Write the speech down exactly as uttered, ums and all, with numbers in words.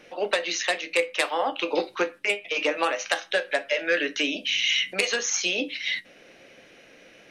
Le groupe industriel du C A C quarante, le groupe coté, mais également la start-up, la P M E, le T I, mais aussi